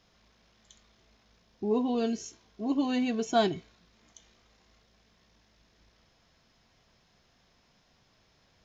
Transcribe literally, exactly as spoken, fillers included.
Woohoo and Woohoo and Hibasani.